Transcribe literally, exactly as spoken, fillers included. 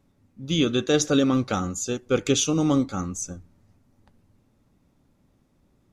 Dio detesta le mancanze perché sono mancanze.